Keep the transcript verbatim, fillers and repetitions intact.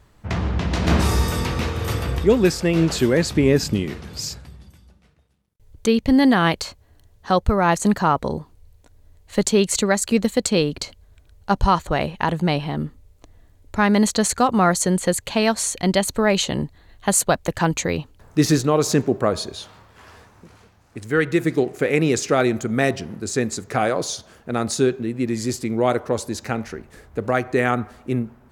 You're listening to S B S News. Deep in the night, help arrives in Kabul. Fatigues to rescue the fatigued. A pathway out of mayhem. Prime Minister Scott Morrison says chaos and desperation has swept the country. This is not a simple process. It's very difficult for any Australian to imagine the sense of chaos and uncertainty that is existing right across this country. The breakdown in